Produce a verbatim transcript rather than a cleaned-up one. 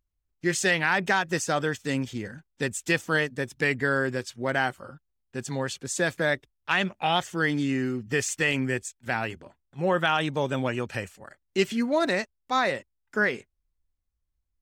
You're saying, I've got this other thing here that's different, that's bigger, that's whatever, that's more specific. I'm offering you this thing that's valuable, more valuable than what you'll pay for it. If you want it, buy it. Great.